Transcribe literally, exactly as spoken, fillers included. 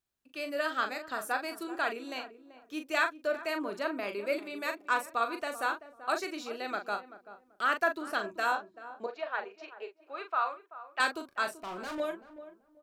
केंद्र हांवें खासा वेंचून काडिल्लें, कित्याक तर तें म्हज्या मेडीवेल विम्यांत आस्पावीत आसा अशें दिशिल्लें म्हाका. आतां तूं सांगता, म्हजी हालींची एक्कूय फावट तातूंत आस्पावना म्हूण?